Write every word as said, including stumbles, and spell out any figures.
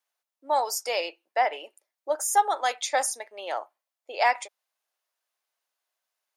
Moe's date, Betty, looks somewhat like Tress MacNeille, the actress.